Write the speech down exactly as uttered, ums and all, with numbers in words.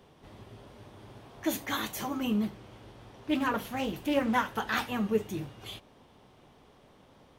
Because God told me, be not afraid, fear not, for I am with you.